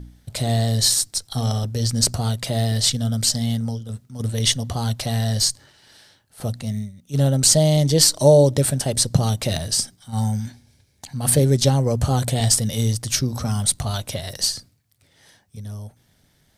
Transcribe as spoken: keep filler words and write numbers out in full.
podcast, uh, business podcast, you know what I'm saying, Motiv- motivational podcast, fucking, you know what I'm saying, just all different types of podcasts. Um, my favorite genre of podcasting is the True Crimes podcast, you know.